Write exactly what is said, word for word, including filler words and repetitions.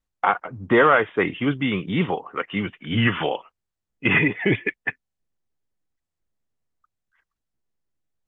I, dare I say, he was being evil. Like he was evil.